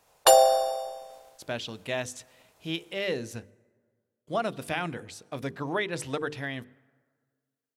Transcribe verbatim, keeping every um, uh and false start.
Special guest, he is one of the founders of the greatest libertarian